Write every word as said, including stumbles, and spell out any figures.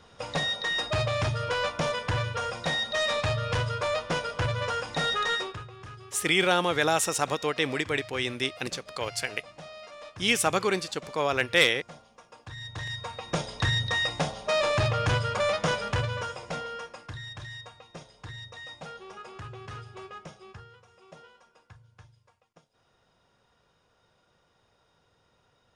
శ్రీరామ విలాస సభతోటే ముడిపడిపోయింది అని చెప్పుకోవచ్చండి. ఈ సభ గురించి చెప్పుకోవాలంటే